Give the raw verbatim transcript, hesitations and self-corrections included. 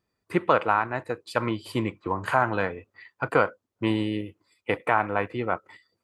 ที่เปิดร้านนะจะจะมีคลินิกอยู่ข้างๆเลยถ้าเกิดมีเหตุการณ์อะไรที่แบบ